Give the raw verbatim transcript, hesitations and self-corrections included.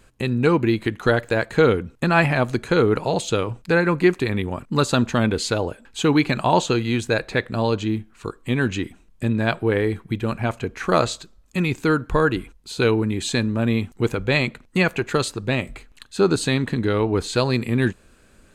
and nobody could crack that code. And I have the code also that I don't give to anyone unless I'm trying to sell it. So we can also use that technology for energy. And that way we don't have to trust any third party. So when you send money with a bank, you have to trust the bank. So the same can go with selling energy.